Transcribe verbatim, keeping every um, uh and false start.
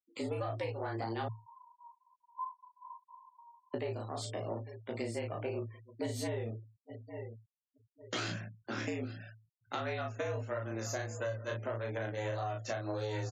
Because we got a bigger one down now. The bigger hospital, because they've got a big, the zoo. I mean, I mean, I feel for them in the sense that they're probably going to be alive ten more years.